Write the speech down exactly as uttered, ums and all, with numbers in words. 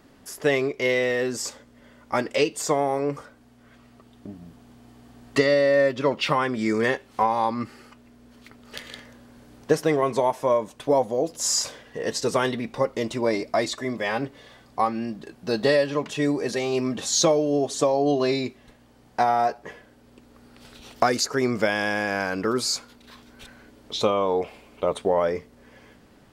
This thing is an eight song digital chime unit. Um, this thing runs off of twelve volts. It's designed to be put into a ice cream van. Um, the Digital two is aimed so solely at ice cream vendors, so that's why